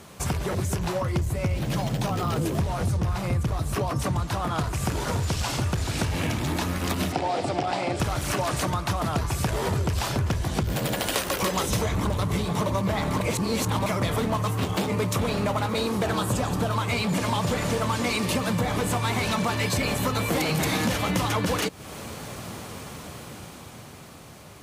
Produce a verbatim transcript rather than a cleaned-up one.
Yo, we some warriors, they ain't caught gunners. Bars on my hands, got slugs on my gunners. Bars on my hands, got slugs on my gunners. Put on my strap, put on the beat, put on the map. It's me, I'm out every motherfucker in between. Know what I mean? Better myself, better my aim, better my rap, better my name. Killing rappers on my hang, I'm by their chains for the fame. Never thought I would've